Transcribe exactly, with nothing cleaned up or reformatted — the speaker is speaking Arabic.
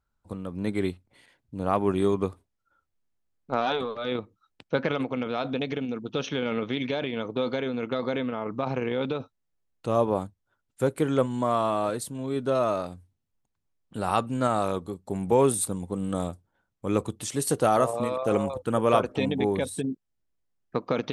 كنا بنجري، بنلعبوا رياضة. ايوه ايوه. فاكر لما كنا بنقعد بنجري من البطوش للانوفيل جري، ناخدوها جري ونرجعوا جري من على البحر رياضه. طبعا. فاكر لما اسمه ايه ده، لعبنا ج- كومبوز لما كنا، ولا كنتش لسه تعرفني انت لما اه، كنت انا بلعب فكرتني كومبوز؟ بالكابتن. فكرتني